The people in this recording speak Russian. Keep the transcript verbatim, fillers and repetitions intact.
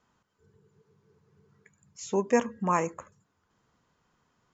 супер майк